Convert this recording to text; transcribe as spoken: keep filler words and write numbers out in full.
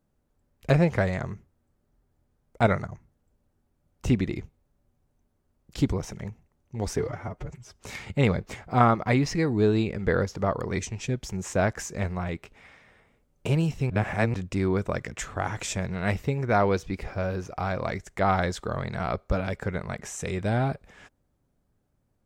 I think I am. I don't know. T B D. Keep listening. We'll see what happens. Anyway, um, I used to get really embarrassed about relationships and sex and like anything that had to do with like attraction. And I think that was because I liked guys growing up, but I couldn't like say that.